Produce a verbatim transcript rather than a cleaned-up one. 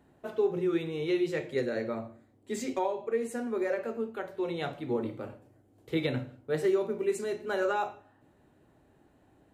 तो भरी हुई नहीं है, ये भी चेक किया जाएगा। किसी ऑपरेशन वगैरह का कोई कट तो नहीं है आपकी बॉडी पर, ठीक है ना। वैसे यूपी पुलिस में इतना ज्यादा